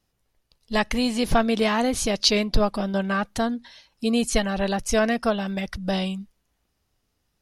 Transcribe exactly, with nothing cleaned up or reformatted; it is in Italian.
La crisi familiare si accentua quando Nathan inizia una relazione con la McBain.